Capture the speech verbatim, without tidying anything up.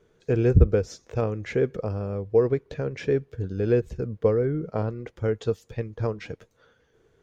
Elizabeth Township, uh, Warwick Township, Lilith Borough, and parts of Penn Township.